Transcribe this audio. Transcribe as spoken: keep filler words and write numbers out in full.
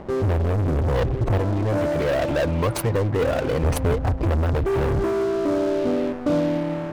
Narrando termina de crear la atmósfera ideal en este aclamado plan.